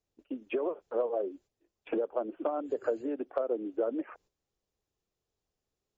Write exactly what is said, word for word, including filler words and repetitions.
جواب غواړي چې افغانستان د قضیې لپاره نظامي